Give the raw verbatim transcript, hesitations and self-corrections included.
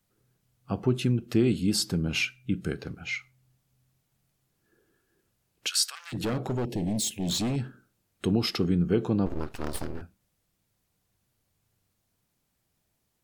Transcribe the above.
а потім ти їстимеш і питимеш. Чи стане дякувати він слузі, тому що він виконав наказане?